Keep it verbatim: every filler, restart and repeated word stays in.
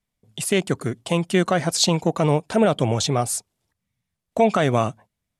異性局研究開発振興課の田村と申します。今回は